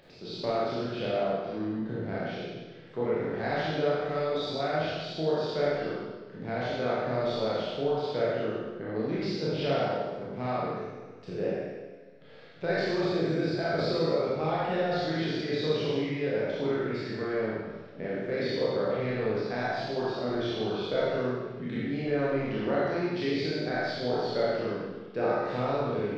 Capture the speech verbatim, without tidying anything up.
to sponsor a child through Compassion. Go to compassion.com slash sports spectrum, compassion.com slash sports spectrum, and release a child from poverty today. Thanks for listening to this episode of the podcast. Reach us via social media at Twitter, Instagram, and Facebook. Our handle is at sports underscore spectrum. You can email me directly, jason at sports spectrum dot com, with any